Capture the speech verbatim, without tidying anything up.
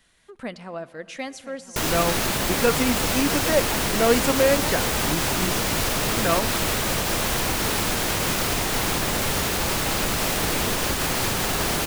Print, however, transfers the... You know, because he's, he's a dick. You know, he's a man child. He's, he's, you know...